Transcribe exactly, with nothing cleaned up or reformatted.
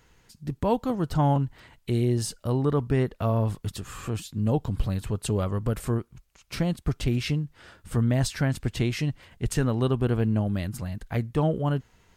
The Boca Raton is a little bit of, it's first no complaints whatsoever, but for transportation, for mass transportation, it's in a little bit of a no man's land. I don't want to